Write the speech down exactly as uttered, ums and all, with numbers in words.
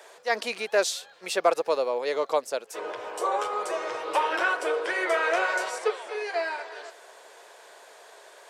Young Kigi też mi się bardzo podobał, jego koncert.